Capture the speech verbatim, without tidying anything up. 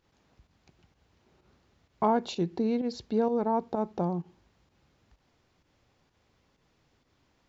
а четыре спел ратата